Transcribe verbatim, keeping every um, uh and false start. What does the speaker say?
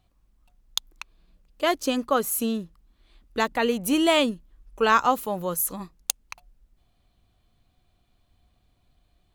Ketieng kosi plakali dilei kula ofong voso.